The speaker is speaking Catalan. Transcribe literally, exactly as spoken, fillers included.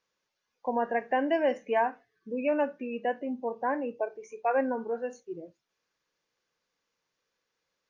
Com a tractant de bestiar, duia una activitat important i participava en nombroses fires.